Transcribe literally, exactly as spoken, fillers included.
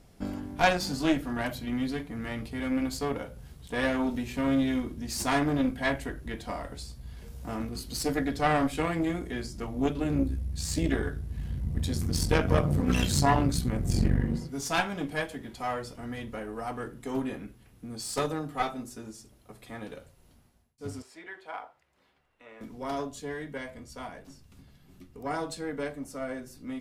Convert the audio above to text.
Hi, this is Lee from Rhapsody Music in Mankato, Minnesota. Today I will be showing you the Simon and Patrick guitars. Um, the specific guitar I'm showing you is the Woodland Cedar, which is the step up from their Songsmith series. The Simon and Patrick guitars are made by Robert Godin in the southern provinces of Canada. It has a cedar top and wild cherry back and sides. The wild cherry back and sides make